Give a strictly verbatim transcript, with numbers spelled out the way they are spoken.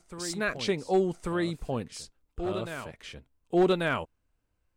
Three Snatching points. all three Perfection. points. Order Perfection. now. Order now.